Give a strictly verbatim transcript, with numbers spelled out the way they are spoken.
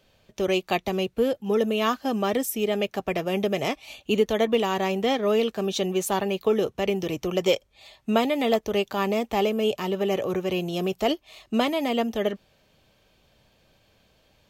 துறை கட்டமைப்பு முழுமையாக மறுசீரமைக்கப்பட வேண்டுமென இது தொடர்பில் ஆராய்ந்த ராயல் கமிஷன் விசாரணைக் குழு பரிந்துரைத்துள்ளது. மனநலத்துறைக்கான தலைமை அலுவலர் ஒருவரை நியமித்தல், மனநலம் தொடர்பு